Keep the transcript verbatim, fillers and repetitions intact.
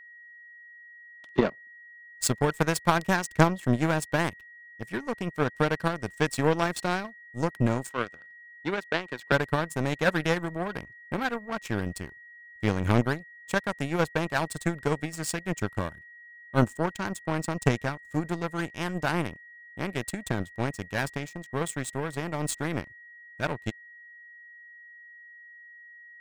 Yeah. Support for this podcast comes from U S Bank. If you're looking for a credit card that fits your lifestyle, look no further. U S Bank has credit cards that make every day rewarding, no matter what you're into. Feeling hungry? Check out the U S Bank Altitude Go Visa Signature Card. Earn four times points on takeout, food delivery, and dining. And get two times points at gas stations, grocery stores, and on streaming. That'll keep